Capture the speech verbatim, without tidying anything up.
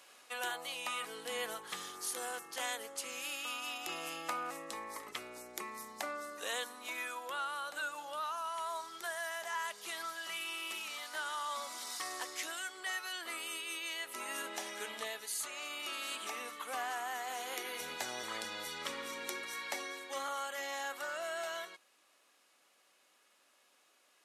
I need a little certainty. Then you are the one that I can lean on. I could never leave you, could never see you cry. Whatever.